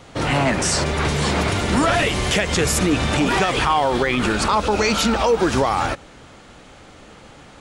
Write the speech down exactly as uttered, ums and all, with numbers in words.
Hands. Ready! Catch a sneak peek of Power Rangers Operation Overdrive.